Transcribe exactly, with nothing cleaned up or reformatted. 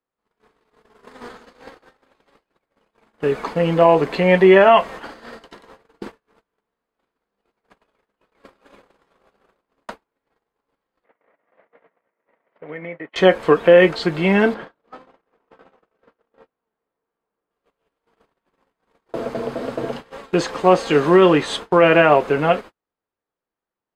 They've cleaned all the candy out. We need to check for eggs again. This cluster is really spread out. They're not